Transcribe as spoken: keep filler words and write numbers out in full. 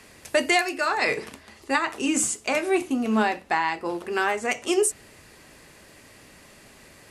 But there we go. That is everything in my bag organizer. In